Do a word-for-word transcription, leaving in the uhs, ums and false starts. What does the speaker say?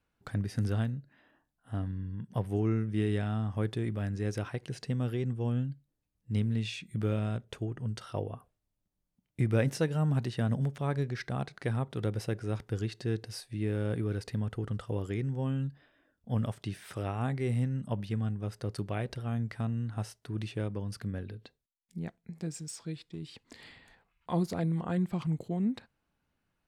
kein bisschen sein. Ähm, obwohl wir ja heute über ein sehr, sehr heikles Thema reden wollen, nämlich über Tod und Trauer. Über Instagram hatte ich ja eine Umfrage gestartet gehabt oder besser gesagt berichtet, dass wir über das Thema Tod und Trauer reden wollen. Und auf die Frage hin, ob jemand was dazu beitragen kann, hast du dich ja bei uns gemeldet. Ja, das ist richtig. Aus einem einfachen Grund.